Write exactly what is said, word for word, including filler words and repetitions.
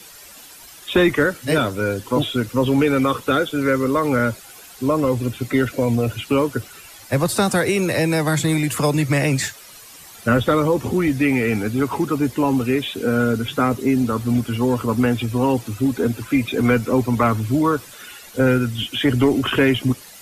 Zeker. Nee. Ja, we, ik, was, ik was om middernacht thuis, dus we hebben lang, uh, lang over het verkeersplan uh, gesproken. En wat staat daarin en uh, waar zijn jullie het vooral niet mee eens? Nou, er staan een hoop goede dingen in. Het is ook goed dat dit plan er is. Uh, er staat in dat we moeten zorgen dat mensen vooral te voet en te fiets en met openbaar vervoer uh, zich door Oegstgeest moeten